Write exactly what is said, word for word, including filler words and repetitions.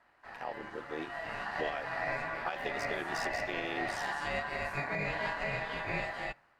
Calvin Woodley, but I think it's going to be six games.